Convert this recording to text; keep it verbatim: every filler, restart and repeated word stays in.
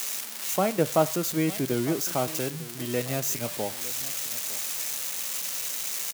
Find the fastest way to The Ritz-Carlton, Millenia, Singapore.